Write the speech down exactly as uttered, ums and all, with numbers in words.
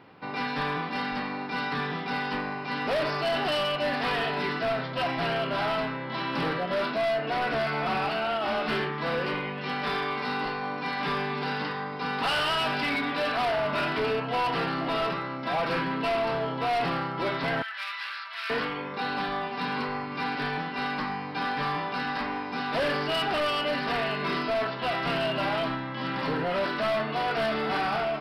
What's the hand in hand, you touch the hand out. We're gonna start learning how to play. I'm cheating on a good woman's love. I didn't know that would turn out. What's the hand in hand, you touch the hand out. We're gonna start learning how